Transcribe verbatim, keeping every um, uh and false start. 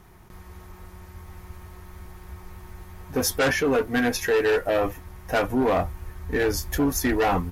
The special administrator of Tavua is Tulsi Ram.